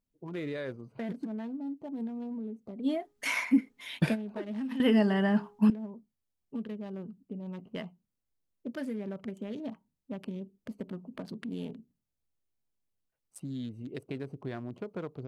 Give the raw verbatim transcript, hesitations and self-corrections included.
¿Cómo le diría eso? Personalmente a mí no me molestaría que mi pareja me regalara uno- un regalo de maquillaje. Y pues ella lo apreciaría, ya que pues te preocupa su piel. Sí, sí, es que ella se cuida mucho, pero pues